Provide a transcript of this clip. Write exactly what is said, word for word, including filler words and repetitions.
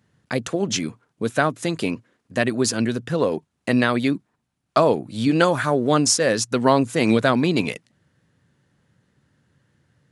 I told you, without thinking, that it was under the pillow, and now you... Oh, you know how one says the wrong thing without meaning it.